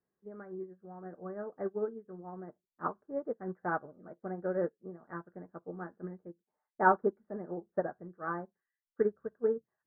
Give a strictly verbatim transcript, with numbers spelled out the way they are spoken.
M I uses walnut oil. I will use a walnut alkyd if I'm traveling. Like when I go to, you know, Africa in a couple months, I'm going to take the alkyd because then it will set up and dry pretty quickly.